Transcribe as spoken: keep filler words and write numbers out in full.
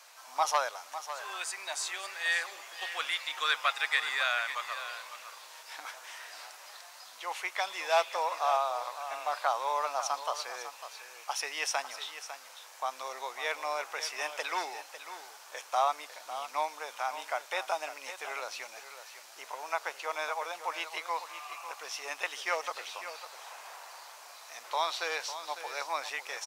más adelante. Más adelante. Su designación es un grupo político de Patria Querida, embajador. Yo fui candidato a embajador en la Santa Sede hace diez años, cuando el gobierno del presidente Lugo estaba mi, mi nombre, estaba mi carpeta en el Ministerio de Relaciones. Y por unas cuestiones de orden político, el presidente eligió a otra persona. Entonces, no podemos decir que